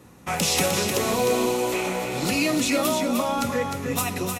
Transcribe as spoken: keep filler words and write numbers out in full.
Sheldon Cole, Liam Jones, Margaret, Michael